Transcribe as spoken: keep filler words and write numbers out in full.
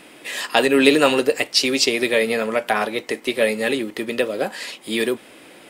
അതിനുള്ളിൽ നമ്മളിത് അച്ചീവ് ചെയ്ത് കഴിഞ്ഞാൽ നമ്മളെ ടാർഗറ്റ് എത്തിക്കഴിഞ്ഞാൽ യൂട്യൂബിൻ്റെ വക ഈ ഒരു